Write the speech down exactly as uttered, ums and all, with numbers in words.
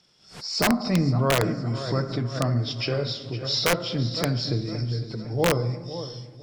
Something bright reflected from his chest with such intensity that the boy